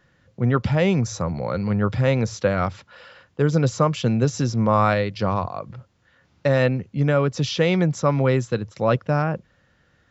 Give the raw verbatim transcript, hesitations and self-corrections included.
when you're paying someone, when you're paying a staff, there's an assumption this is my job. And, you know, it's a shame in some ways that it's like that.